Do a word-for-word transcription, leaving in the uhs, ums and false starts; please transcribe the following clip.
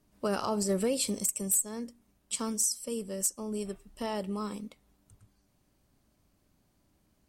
Where observation is concerned, chance favors only the prepared mind.